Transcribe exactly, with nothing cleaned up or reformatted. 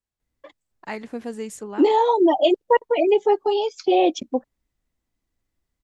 Aí ele foi fazer isso lá? Não, não, ele foi, ele foi conhecer, tipo,